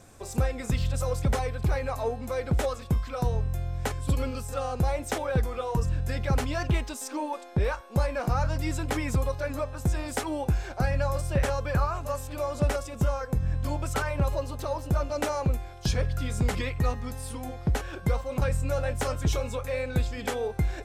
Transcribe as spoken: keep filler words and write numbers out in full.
Mein Gesicht ist ausgeweitet, keine Augenweide, Vorsicht, du Clown. Zumindest sah meins vorher gut aus. Digga, mir geht es gut. Ja, meine Haare, die sind Rezo, doch dein Rap ist C S U. Einer aus der R B A, was genau soll das jetzt sagen? Du bist einer von so tausend anderen Namen. Check diesen Gegnerbezug. Davon heißen allein zwanzig schon so ähnlich wie du.